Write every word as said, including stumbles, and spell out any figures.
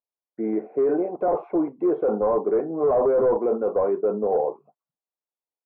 Bu helynt arswydus yno gryn lawer o flynyddoedd yn ôl.